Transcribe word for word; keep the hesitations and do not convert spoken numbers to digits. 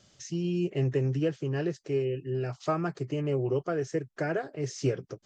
sí entendí al final es que la fama que tiene Europa de ser cara es cierto.